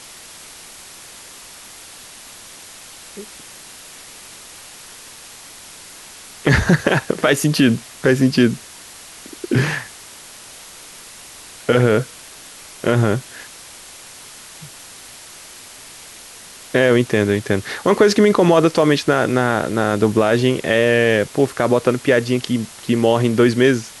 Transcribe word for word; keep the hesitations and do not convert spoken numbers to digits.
Faz sentido, faz sentido. Aham, aham. É, eu entendo, eu entendo. Uma coisa que me incomoda atualmente na, na, na dublagem é, pô, ficar botando piadinha que, que morre em dois meses.